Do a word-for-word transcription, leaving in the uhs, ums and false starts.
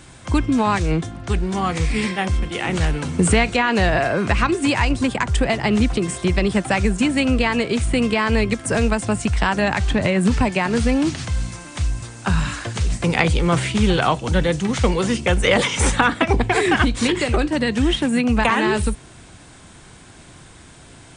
Guten Morgen. Guten Morgen, vielen Dank für die Einladung. Sehr gerne. Haben Sie eigentlich aktuell ein Lieblingslied? Wenn ich jetzt sage, Sie singen gerne, ich singe gerne, gibt es irgendwas, was Sie gerade aktuell super gerne singen? Ach, ich singe eigentlich immer viel, auch unter der Dusche, muss ich ganz ehrlich sagen. Wie klingt denn unter der Dusche singen bei ganz einer so